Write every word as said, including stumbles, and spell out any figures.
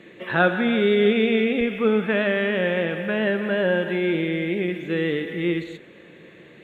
हबीब है मैं मरीज़ इश्क़